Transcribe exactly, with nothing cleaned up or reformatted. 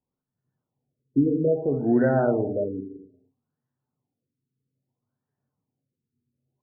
firma asegurado, la